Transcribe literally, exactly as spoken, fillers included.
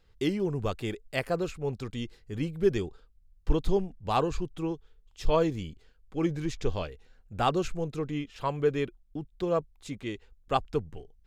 এই অনুবাকের একাদশ মন্ত্রটি ঋগ্বেদেও প্রথম বারো সূত্র ছয় ঋ পরিদৃষ্ট হয়, দ্বাদশ মন্ত্রটি সামবেদের উত্তরার্চিকে প্রাপ্তব্য